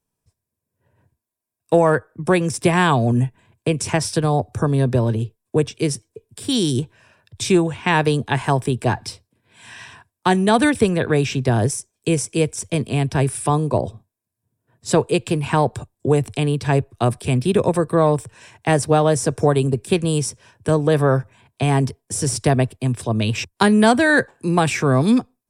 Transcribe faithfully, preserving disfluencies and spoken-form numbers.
or brings down intestinal permeability, which is key to having a healthy gut. Another thing that reishi does is it's an antifungal. So it can help with any type of candida overgrowth, as well as supporting the kidneys, the liver, and systemic inflammation. Another mushroom